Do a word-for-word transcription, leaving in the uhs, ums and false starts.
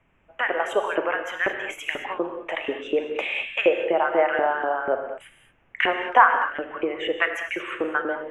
per la sua collaborazione artistica con Tricky e per aver uh, cantato alcuni dei suoi pezzi più fondamentali